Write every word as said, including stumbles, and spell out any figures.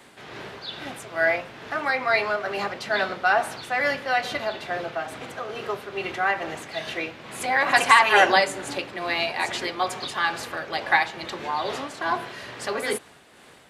That's a worry. I'm worried Maureen won't let me have a turn on the bus, because I really feel I should have a turn on the bus. It's illegal for me to drive in this country. Sarah has had her license taken away, actually, multiple times for, like, crashing into walls and stuff. So it's really